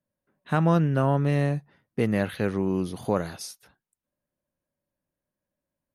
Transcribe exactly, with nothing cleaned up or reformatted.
همان نام به نرخ روزخور است.